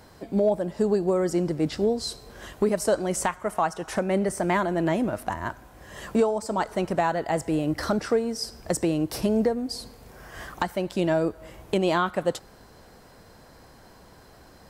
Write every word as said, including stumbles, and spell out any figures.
more than who we were as individuals. We have certainly sacrificed a tremendous amount in the name of that. We also might think about it as being countries, as being kingdoms. I think, you know, in the arc of the